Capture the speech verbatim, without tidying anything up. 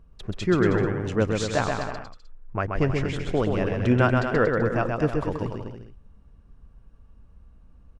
Its material is rather stout. My pincers pulling at it do not tear it without difficulty.